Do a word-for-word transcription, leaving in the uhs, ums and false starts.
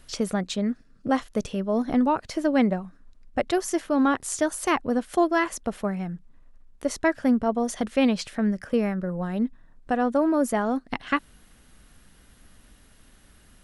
his luncheon, left the table, and walked to the window. But Joseph Wilmot still sat with a full glass before him. The sparkling bubbles had vanished from the clear amber wine, but although Moselle, at half